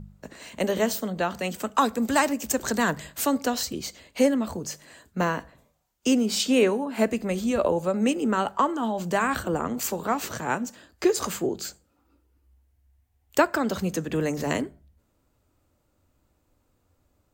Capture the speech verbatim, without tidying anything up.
En de rest van de dag denk je van, oh, ik ben blij dat ik het heb gedaan. Fantastisch, helemaal goed. Maar initieel heb ik me hierover minimaal anderhalf dagen lang voorafgaand kut gevoeld. Dat kan toch niet de bedoeling zijn?